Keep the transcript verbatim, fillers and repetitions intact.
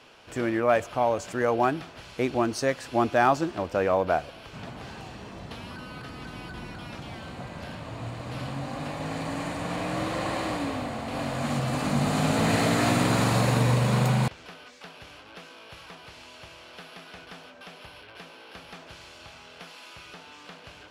To in your life, call us three oh one, eight one six, one thousand and we'll tell you all about it.